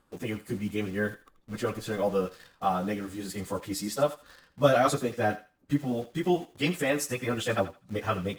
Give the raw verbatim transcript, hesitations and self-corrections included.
I think it could be Game of the Year, but you're considering all the uh, negative reviews it's getting for P C stuff. But I also think that people, people, game fans think they understand how how to make